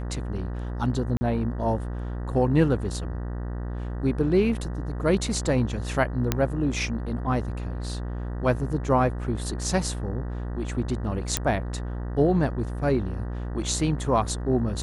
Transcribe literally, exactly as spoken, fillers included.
collectively under the name of Kornilovism. We believed that the greatest danger threatened the revolution in either case, whether the drive proved successful, which we did not expect, or met with failure, which seemed to us almost